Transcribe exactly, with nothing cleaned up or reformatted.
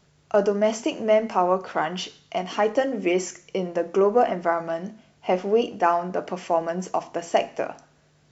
a domestic manpower crunch and heightened risk in the global environment have weighed down the performance of the sector